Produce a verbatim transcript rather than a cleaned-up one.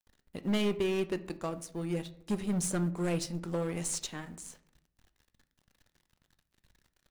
It may be that the gods will yet give him some great and glorious chance.